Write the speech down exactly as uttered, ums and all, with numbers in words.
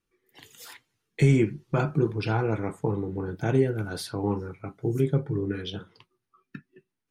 Ell va proposar la reforma monetària de la Segona República Polonesa.